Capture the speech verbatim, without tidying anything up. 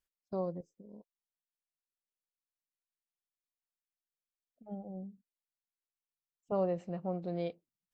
そうですね。うんうん。そうですね、本当に。